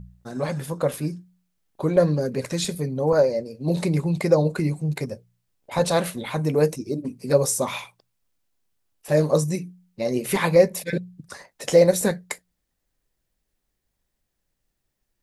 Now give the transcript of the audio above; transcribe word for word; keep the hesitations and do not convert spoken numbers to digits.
مع الواحد بيفكر فيه، كل ما بيكتشف ان هو يعني ممكن يكون كده وممكن يكون كده. محدش عارف لحد دلوقتي ايه الاجابه الصح. فاهم قصدي؟ يعني في حاجات فعلا تلاقي نفسك.